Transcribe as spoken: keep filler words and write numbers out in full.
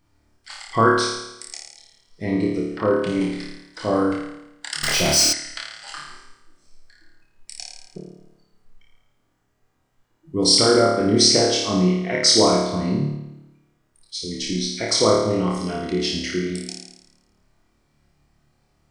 part and get the part named car chassis. We'll start up a new sketch on the X Y plane. So we choose X Y plane off the navigation tree.